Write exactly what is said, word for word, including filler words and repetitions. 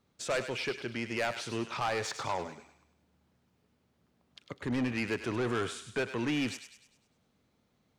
discipleship to be the absolute highest calling. A community that delivers, that believes